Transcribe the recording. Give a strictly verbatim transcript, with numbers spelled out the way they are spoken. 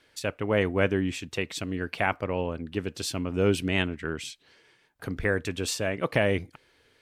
stepped away, whether you should take some of your capital and give it to some of those managers compared to just saying, okay,